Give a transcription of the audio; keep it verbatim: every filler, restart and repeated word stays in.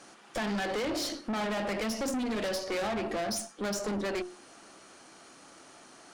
Tanmateix, malgrat aquestes millores teòriques, les contradiccions